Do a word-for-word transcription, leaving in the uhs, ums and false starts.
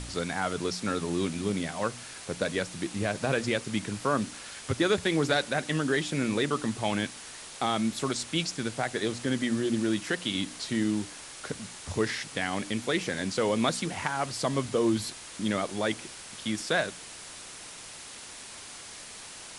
an avid listener of the Loonie Hour, but that has to be yeah, that has yet to be confirmed. But the other thing was that that immigration and labor component um, sort of speaks to the fact that it was going to be really, really tricky to push down inflation. And so unless you have some of those, you know, like Keith said,